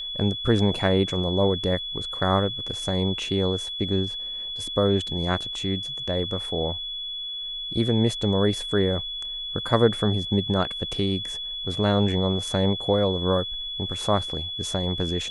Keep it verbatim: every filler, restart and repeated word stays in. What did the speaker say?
and the prison cage on the lower deck was crowded with the same cheerless figures disposed in the attitudes of the day before. Even Mister Maurice Frere, recovered from his midnight fatigues, was lounging on the same coil of rope in precisely the same position.